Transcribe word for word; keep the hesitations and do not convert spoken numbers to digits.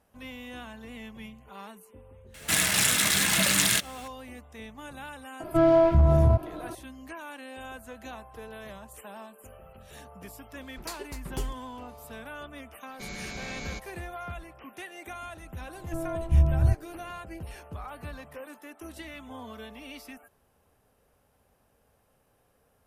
दिसते मी भारी जणू अप्सरा मी खास नखरेवाली कुठे निघाली घालून साडी लाल गुलाबी पागल करते तुझे मोरनिशी